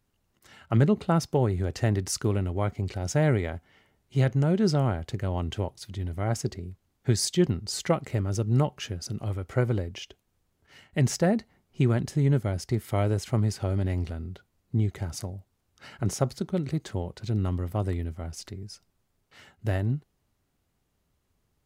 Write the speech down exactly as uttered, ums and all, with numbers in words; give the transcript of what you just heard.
A middle-class boy who attended school in a working-class area, he had no desire to go on to Oxford University, whose students struck him as obnoxious and overprivileged. Instead, he went to the university furthest from his home in England, Newcastle, and subsequently taught at a number of other universities. Then,